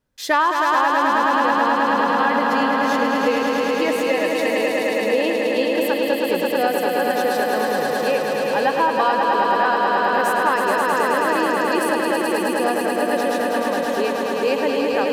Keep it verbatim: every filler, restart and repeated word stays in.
शाह आलम द्वितीयः खिल्जी इत्यस्य रक्षणे मे एकसप्तत्यधिकसप्तदशशतं मध्ये अलाहाबाद् नगरात् प्रस्थाय जनवरी द्विसप्तत्यधिकसप्तदशशतं मध्ये देहलीं प्राप्तवान्।